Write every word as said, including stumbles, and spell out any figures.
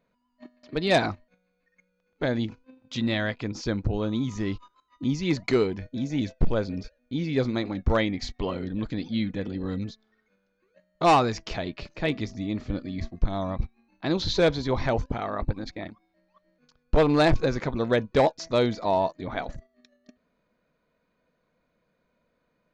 But yeah, fairly generic and simple and easy. Easy is good. Easy is pleasant. Easy doesn't make my brain explode. I'm looking at you, Deadly Rooms. Ah, oh, there's Cake. Cake is the infinitely useful power-up. And also serves as your health power-up in this game. Bottom left, there's a couple of red dots. Those are your health.